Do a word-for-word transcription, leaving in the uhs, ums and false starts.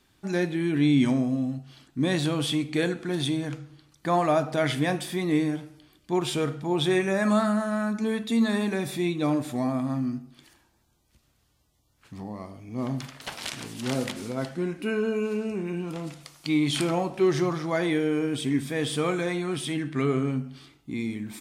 lait du rion, mais aussi quel plaisir, quand la tâche vient de finir, pour se reposer les mains, de lutiner les filles dans le foin. Voilà, il y a de la culture, qui seront toujours joyeux, s'il fait soleil ou s'il pleut. Il